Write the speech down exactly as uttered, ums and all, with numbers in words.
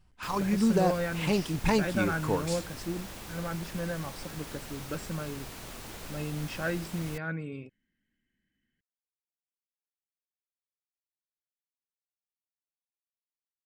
How you do that hanky panky of course. هو كسول انا ما عنديش مانع مع الصاحب الكسول بس ما ي... ما ي... مش عايزني يعني